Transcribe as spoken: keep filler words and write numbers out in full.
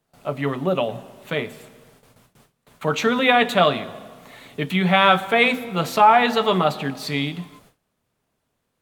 of your little faith. For truly I tell you, if you have faith the size of a mustard seed,